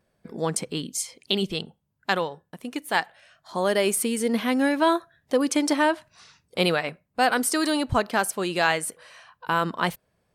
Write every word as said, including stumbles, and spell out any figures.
want to eat anything at all. I think it's that holiday season hangover that we tend to have. Anyway, but I'm still doing a podcast for you guys. Um, I